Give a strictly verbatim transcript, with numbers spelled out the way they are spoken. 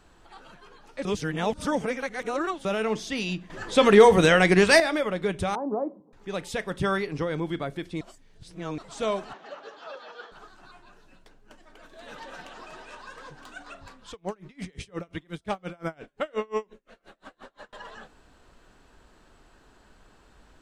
Those are now through. That I don't see somebody over there, and I could just, hey, I'm having a good time, right? Be like Secretariat, enjoy a movie by fifteen. You know, so, some morning D J showed up to give his comment on that. Hey-oh.